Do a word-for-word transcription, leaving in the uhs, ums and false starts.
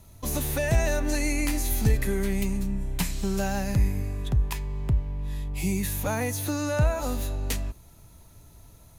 The family's flickering light, he fights for love.